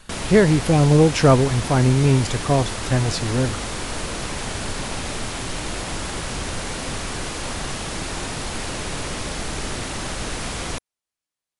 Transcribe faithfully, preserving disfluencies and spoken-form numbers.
Here he found little trouble in finding means to cross the Tennessee River.